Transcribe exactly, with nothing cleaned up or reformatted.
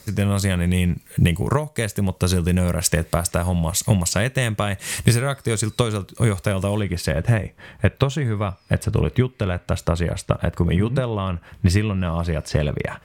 sitten asiani niin, niin kuin rohkeasti, mutta silti nöyrästi, että päästään hommassa, hommassa eteenpäin. Niin se reaktio siltä toiselta johtajalta olikin se, että hei, että tosi hyvä, että sä tulit juttelemaan tästä asiasta, että kun me jutellaan, niin silloin ne asiat selviää.